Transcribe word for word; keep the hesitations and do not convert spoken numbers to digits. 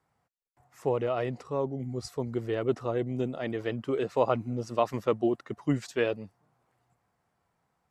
Vor der Eintragung muss vom Gewerbetreibenden ein eventuell vorhandenes Waffenverbot geprüft werden.